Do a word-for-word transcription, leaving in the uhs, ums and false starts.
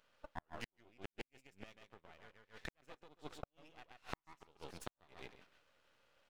biggest mega provider, because that looks only at hospitals consolidating.